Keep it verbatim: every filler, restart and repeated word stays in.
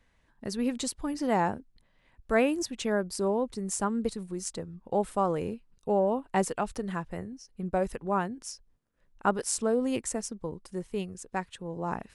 As we have just pointed out, brains which are absorbed in some bit of wisdom or folly, or, as it often happens, in both at once, are but slowly accessible to the things of actual life.